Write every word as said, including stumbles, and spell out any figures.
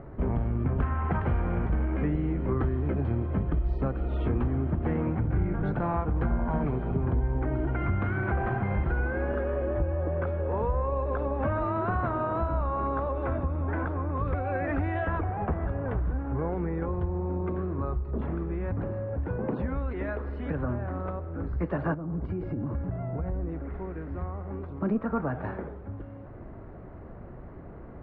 Fever isn't such a new thing. People started long ago. Oh, yeah. Romeo loved Juliet. Juliet, she Perdón, he tardado muchísimo. Bonita corbata.